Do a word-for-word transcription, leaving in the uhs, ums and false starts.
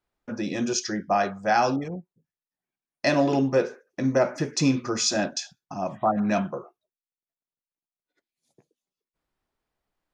the industry by value, and a little bit, and about fifteen percent uh, by number.